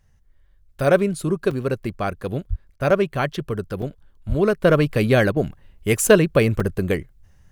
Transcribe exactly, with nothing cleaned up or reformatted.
தரவின் சுருக்க விவரத்தைப் பார்க்கவும், தரவைக் காட்சிப்படுத்தவும், மூலத் தரவைக் கையாளவும் எக்ஸலைப் பயன்படுத்துங்கள்.